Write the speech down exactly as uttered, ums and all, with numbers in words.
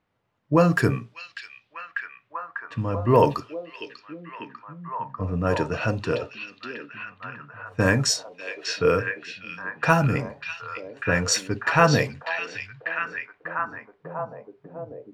Welcome, welcome to my blog on the Night of the Hunter. Thanks for coming. Thanks for coming.